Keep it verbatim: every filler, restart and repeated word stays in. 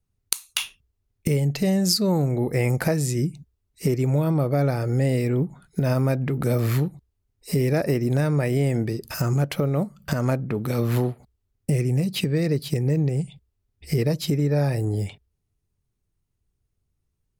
Ente enzungu enkazi erimu amabala ameeru n'amaddugavu era erina amayembe amatono amaddugavu. Erina ekibeere kinene era kiriraanye.